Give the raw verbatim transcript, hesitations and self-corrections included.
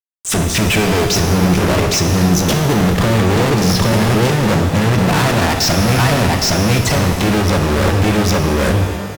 for the future of apes and humans, of apes and humans, and even the planet world and the planet world, and the I MAX on May tenth, theaters everywhere, theaters everywhere.